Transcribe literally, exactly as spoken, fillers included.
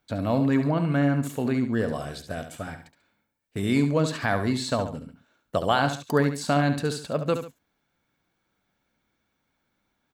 and only one man fully realized that fact. He was Hari Seldon, the last great scientist of the